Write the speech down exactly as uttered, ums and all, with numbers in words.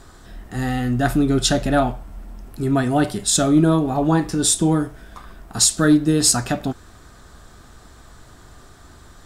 and definitely go check it out. You might like it. So, you know, I went to the store, I sprayed this, I kept on